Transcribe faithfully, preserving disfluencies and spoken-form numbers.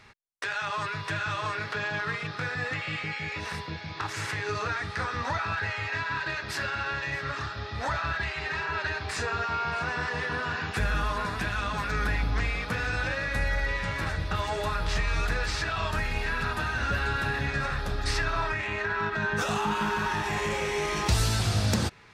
Down, down, buried beneath, I feel like I'm running out of time, running out of time. Down, down, make me believe, I want you to show me I'm alive, show me I'm alive.